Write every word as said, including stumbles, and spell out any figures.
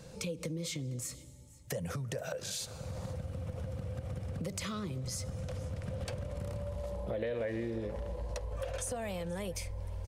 dictate the missions. Then who does? The Times. Sorry I'm late.